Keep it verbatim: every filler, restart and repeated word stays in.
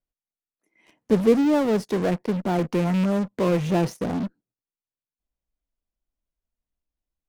The video was directed by Daniel Borgese.